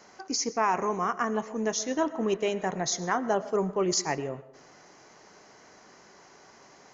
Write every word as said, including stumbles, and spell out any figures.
Participà a Roma en la fundació del Comitè Internacional del Front Polisario.